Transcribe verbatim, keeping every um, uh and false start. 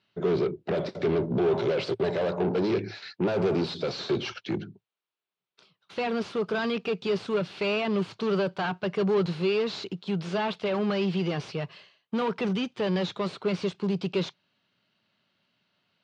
coisa praticamente boa que resta naquela companhia, nada disso está a ser discutido. Refere na sua crónica que a sua fé no futuro da TAP acabou de vez e que o desastre é uma evidência. Não acredita nas consequências políticas